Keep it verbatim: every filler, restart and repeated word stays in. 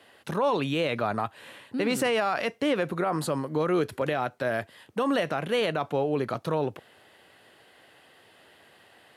Trolljägarna. Mm. Det vill säga ett tv-program som går ut på det att eh, de letar reda på olika troll.